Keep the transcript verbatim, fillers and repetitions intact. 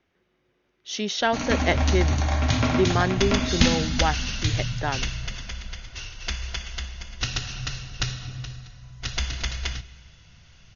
She shouted at him, demanding to know what he had done.